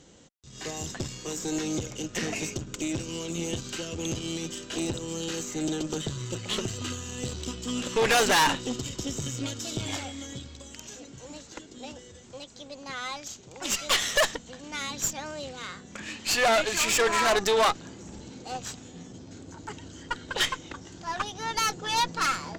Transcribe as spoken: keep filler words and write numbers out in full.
Listening your intentions, you don't want to hear talking to me, you don't want listening, but who does that? Nicki Minaj. Nicki Minaj showed me that. She, uh, she showed you how to do what? It's... Let me go to Grandpa's.